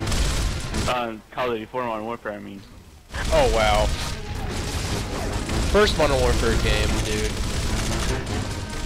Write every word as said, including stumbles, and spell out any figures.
Uh, Call of Duty four Modern Warfare, I mean. Oh, wow. First Modern Warfare game, dude.